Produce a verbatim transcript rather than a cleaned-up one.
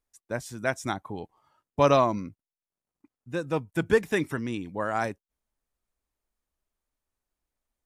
that's that's not cool. But um, the the the big thing for me where I